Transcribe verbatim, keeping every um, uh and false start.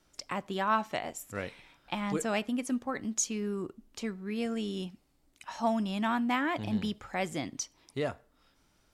at the office. Right. And what, so I think it's important to to really hone in on that mm-hmm. and be present. Yeah.